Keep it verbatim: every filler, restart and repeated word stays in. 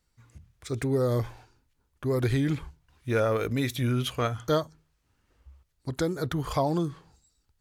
Så du er, du er det hele? Jeg er mest jyde, tror jeg. Ja. Hvordan er du havnet